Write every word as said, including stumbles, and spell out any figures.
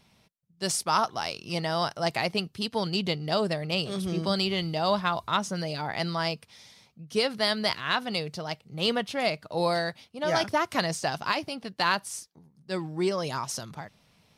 the spotlight, you know? Like, I think people need to know their names. Mm-hmm. People need to know how awesome they are, and like give them the avenue to like name a trick or, you know, yeah. like that kind of stuff. I think that that's the really awesome part.